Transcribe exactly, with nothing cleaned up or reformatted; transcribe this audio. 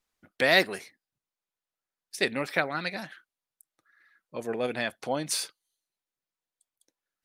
Bagley. Is he a North Carolina guy? Over eleven and a half points.